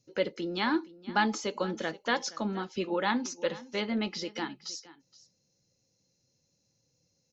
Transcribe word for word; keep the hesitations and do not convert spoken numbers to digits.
Perpinyà van ser contractats com a figurants per fer de mexicans.